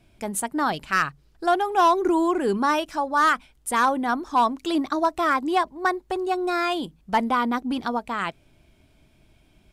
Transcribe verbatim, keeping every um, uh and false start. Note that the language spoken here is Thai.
กันสักหน่อยค่ะแล้วน้องๆรู้หรือไม่คะว่าเจ้าน้ำหอมกลิ่นอวกาศเนี่ยมันเป็นยังไงบรรดานักบินอวกาศ